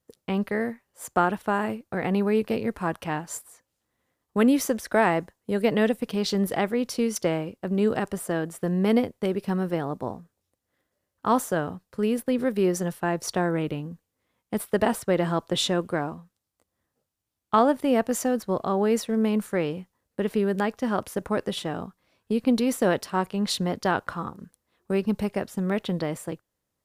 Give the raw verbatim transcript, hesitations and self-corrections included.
Anchor, Spotify, or anywhere you get your podcasts. When you subscribe, you'll get notifications every Tuesday of new episodes the minute they become available. Also, please leave reviews and a five-star rating. It's the best way to help the show grow. All of the episodes will always remain free, but if you would like to help support the show, you can do so at talking schmidt dot com, where you can pick up some merchandise like